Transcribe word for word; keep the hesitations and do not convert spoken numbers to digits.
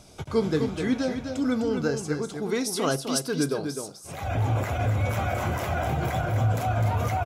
Comme d'habitude, tout le monde s'est retrouvé sur la piste de danse.